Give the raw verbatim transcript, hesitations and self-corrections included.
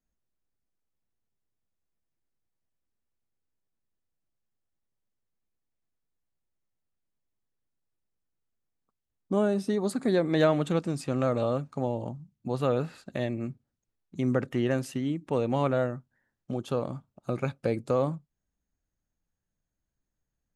No, eh, sí, vos sabés que ya me llama mucho la atención, la verdad, como vos sabés, en invertir en sí, podemos hablar mucho al respecto.